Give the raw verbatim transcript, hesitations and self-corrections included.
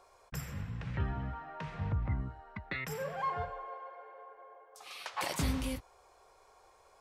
가장 깊